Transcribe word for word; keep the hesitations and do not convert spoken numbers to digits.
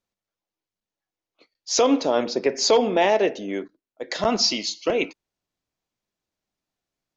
Sometimes I get so mad at you, I can't see straight.